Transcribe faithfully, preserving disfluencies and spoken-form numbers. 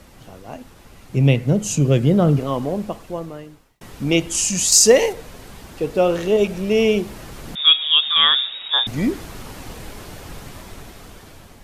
travail. Et maintenant, tu reviens dans le grand monde par toi-même. Mais tu sais que tu as réglé